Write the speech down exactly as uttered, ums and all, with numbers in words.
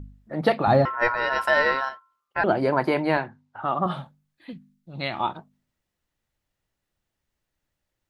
Em check lại à? Em sẽ check lại dạng lại cho em nha. Nghe ạ.